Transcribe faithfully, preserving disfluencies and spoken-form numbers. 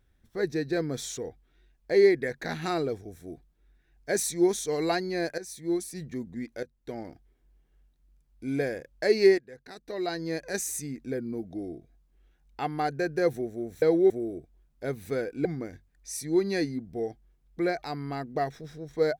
ƒe dzedzeme sɔ, eye ɖeka hã le vovo. Esiwo sɔ la nye esiwo si dzogoe etɔ̃ le eye ɖeka tɔ la nye esi le nogo. Amadede vovovo eve le me siwo nye yibɔ kple amagba ƒuƒu ƒe